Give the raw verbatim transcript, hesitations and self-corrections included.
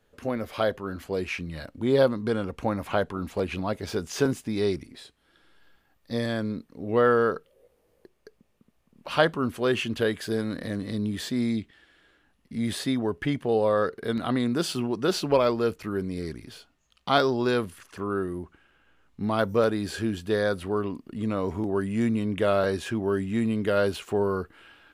point of hyperinflation yet. We haven't been at a point of hyperinflation, like I said, since the eighties. And where hyperinflation takes in, and, and you see you see where people are, and I mean, this is this is what I lived through in the eighties. I lived through my buddies whose dads were, you know, who were union guys, who were union guys for